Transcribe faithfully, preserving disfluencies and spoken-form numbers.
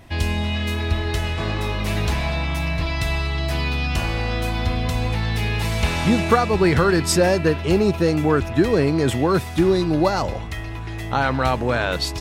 You've probably heard it said that anything worth doing is worth doing well. I'm Rob West.